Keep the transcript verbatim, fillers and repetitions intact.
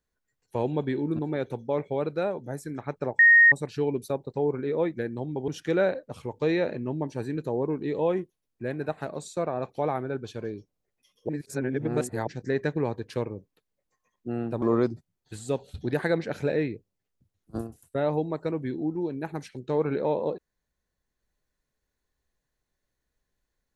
فهم بيقولوا ان هم يطبقوا الحوار ده بحيث ان حتى لو حصل شغل بسبب تطور الاي اي، لان هم مشكله اخلاقيه ان هم مش عايزين يطوروا الاي اي، لان ده هيأثر على القوى العامله البشريه. بس مم. يعني مش هتلاقي تاكل وهتتشرد. مم. تمام. اوريدي. بالظبط، ودي حاجه مش اخلاقيه. فهم كانوا بيقولوا ان احنا مش هنطور الاي اي